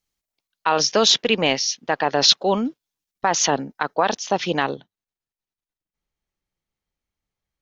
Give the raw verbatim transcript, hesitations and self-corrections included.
Els dos primers de cadascun passen a quarts de final.